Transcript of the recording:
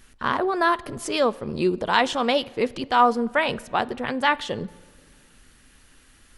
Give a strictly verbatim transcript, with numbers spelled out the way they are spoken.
I will not conceal from you that I shall make fifty thousand francs by the transaction.